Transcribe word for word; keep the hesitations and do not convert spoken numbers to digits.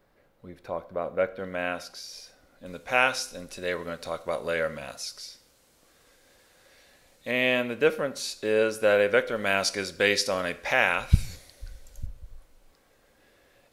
We've talked about vector masks in the past, and today we're going to talk about layer masks. And the difference is that a vector mask is based on a path,